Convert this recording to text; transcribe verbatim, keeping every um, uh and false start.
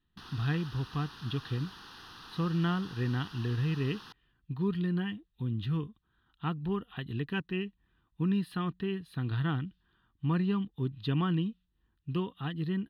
ᱵᱷᱟᱭ ᱵᱷᱳᱯᱟᱛ ᱡᱚᱠᱷᱮᱱ ᱥᱚᱨᱱᱟᱞ ᱨᱮᱱᱟᱜ ᱞᱟᱹᱲᱦᱟᱹᱭ ᱨᱮ ᱜᱩᱨ ᱞᱮᱱᱟᱭ, ᱩᱱ ᱡᱚᱦᱚᱜ ᱟᱠᱵᱚᱨ ᱟᱡ ᱞᱮᱠᱟᱛᱮ ᱩᱱᱤ ᱥᱟᱣᱛᱮ ᱥᱟᱸᱜᱷᱟᱨᱟᱱ ᱢᱚᱨᱤᱭᱚᱢᱼᱩᱡᱼᱡᱟᱢᱟᱱᱤ ᱫᱚ ᱟᱡ ᱨᱮᱱ